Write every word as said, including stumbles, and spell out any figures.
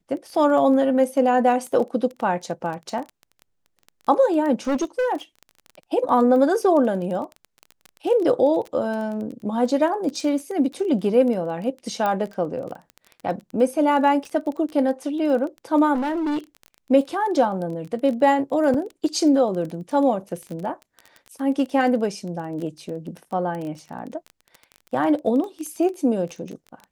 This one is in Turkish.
Sonra onları mesela derste okuduk parça parça. Ama yani çocuklar hem anlamada zorlanıyor hem de o, eee, maceranın içerisine bir türlü giremiyorlar. Hep dışarıda kalıyorlar. Ya, mesela ben kitap okurken hatırlıyorum, tamamen bir mekân canlanırdı ve ben oranın içinde olurdum, tam ortasında. Sanki kendi başımdan geçiyor gibi falan yaşardım. Yani onu hissetmiyor çocuklar.